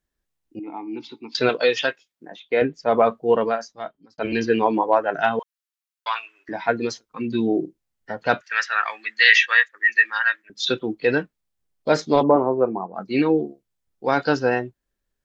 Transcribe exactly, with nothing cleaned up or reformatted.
نبقى نبسط نفسنا بأي شكل من الأشكال، سواء بقى كورة بقى، سواء مثلا ننزل نقعد مع بعض على القهوة. طبعا لو حد مثلا عنده كبت مثلا أو متضايق شوية فبينزل معانا بنبسطه وكده، بس نقعد بقى نهزر مع بعضينا و... وهكذا يعني.